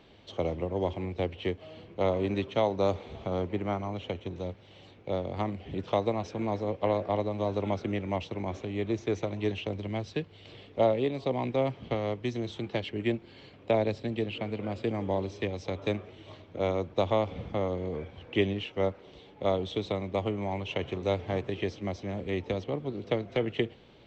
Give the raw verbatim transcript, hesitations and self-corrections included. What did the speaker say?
çıxara bilər. O baxımdan təbii ki, indiki halda bir mənalı şəkildə həm idxaldan asılının aradan qaldırılması, milliləşdirilməsi, yerli istehsalın genişləndirilməsi, eyni zamanda biznes üçün təşviqin dairəsinin genişləndirilməsi ilə bağlı siyasətin daha geniş və xüsusən daha ünvanlı şəkildə həyata keçirilməsinə ehtiyac var. Bu təbii ki,